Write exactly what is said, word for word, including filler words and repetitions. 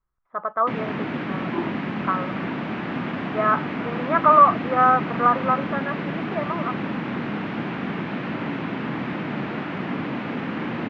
Siapa tahu dia itu bisa kalem. Ya intinya kalau dia berlari-lari sana sini sih emang